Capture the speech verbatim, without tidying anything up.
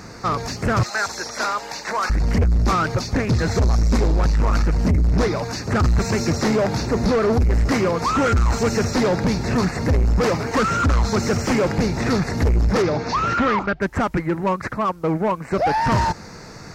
Um, time after time, trying to keep on. The pain is all I feel, I'm trying to be real. Time to make a deal, so put away your steel. Scream what you feel, be true, stay real. Just scream what you feel, be true, stay real. Scream at the top of your lungs, climb the rungs of the tongue.